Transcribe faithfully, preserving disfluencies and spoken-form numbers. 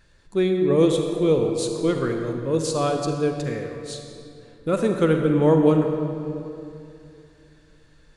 Clean rows of quills quivering on both sides of their tails. Nothing could have been more wonderful.